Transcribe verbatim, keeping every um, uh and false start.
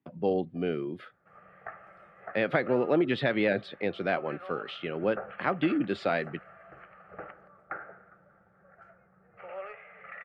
bold move. In fact, well, let me just have you answer that one first. You know, what? How do you decide?